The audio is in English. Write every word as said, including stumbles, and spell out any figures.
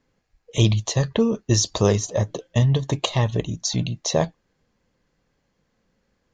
A detector is placed at the end of the cavity to detect